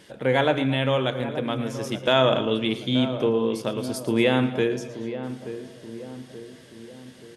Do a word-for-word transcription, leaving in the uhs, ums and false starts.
regala dinero a la gente más necesitada, a los viejitos, a los estudiantes.